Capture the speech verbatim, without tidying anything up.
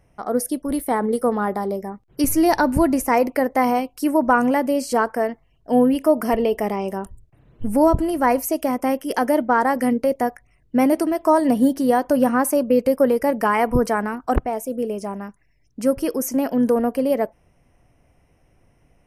और उसकी पूरी फैमिली को मार डालेगा। इसलिए अब वो डिसाइड करता है कि वो बांग्लादेश जाकर ओमी को घर लेकर आएगा। वो अपनी वाइफ से कहता है कि अगर बारह घंटे तक मैंने तुम्हें कॉल नहीं किया तो यहाँ से बेटे को लेकर गायब हो जाना और पैसे भी ले जाना, जो कि उसने उन दोनों के लिए रख